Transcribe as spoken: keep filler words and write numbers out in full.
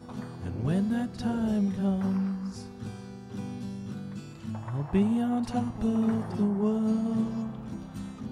And when that time comes, I'll be on top of the world.